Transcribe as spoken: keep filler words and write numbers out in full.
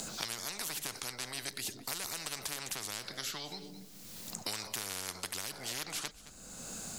haben im Angesicht der Pandemie wirklich alle anderen Themen zur Seite geschoben und äh, begleiten jeden Schritt